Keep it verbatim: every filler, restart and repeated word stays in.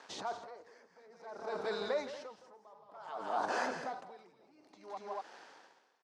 There is a revelation from above that will lead you